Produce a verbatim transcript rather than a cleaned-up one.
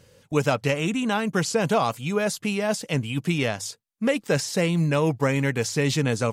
with up to eighty-nine percent off U S P S and U P S. Make the same no-brainer decision as over